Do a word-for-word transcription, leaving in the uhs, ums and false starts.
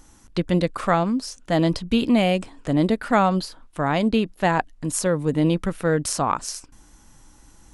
Dip into crumbs, then into beaten egg, then into crumbs, fry in deep fat, and serve with any preferred sauce.